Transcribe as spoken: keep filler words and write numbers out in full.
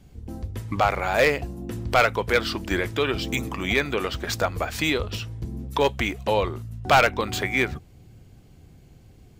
barra E para copiar subdirectorios incluyendo los que están vacíos, copy all para conseguir